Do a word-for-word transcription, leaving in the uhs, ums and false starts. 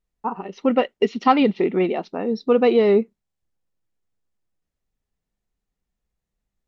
Ah, it's what about it's Italian food, really, I suppose. What about you?